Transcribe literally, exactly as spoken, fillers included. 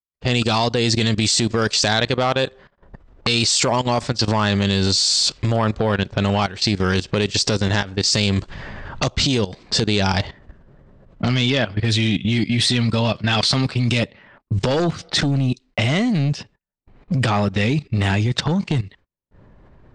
Kenny Golladay is going to be super ecstatic about it. A strong offensive lineman is more important than a wide receiver is, but it just doesn't have the same appeal to the eye. I mean, yeah, because you, you, you see him go up. Now, if someone can get both Thuney and Golladay, now you're talking.